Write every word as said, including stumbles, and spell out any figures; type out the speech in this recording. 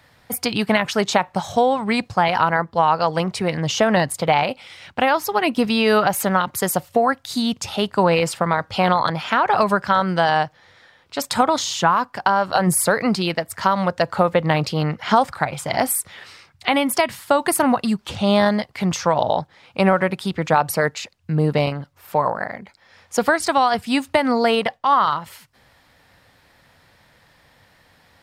You can actually check the whole replay on our blog. I'll link to it in the show notes today. But I also want to give you a synopsis of four key takeaways from our panel on how to overcome the just total shock of uncertainty that's come with the covid nineteen health crisis, and instead focus on what you can control in order to keep your job search moving forward. So first of all, if you've been laid off,